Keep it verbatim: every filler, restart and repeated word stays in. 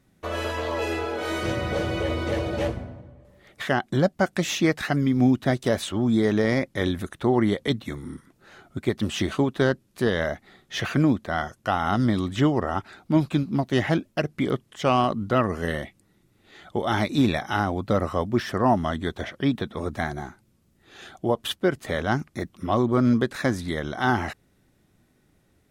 خا لبقشيت خميموتا كاسوية لا الفيكتوريا إديوم وكتمشيخوتة شخنوتا قام الجورة ممكن مطيح الأربي أتشا درغة وآئلة آو درغة بشرامة جو تشعيدة أغدانا وبسبرتلا ات ملبن بتخزيل آه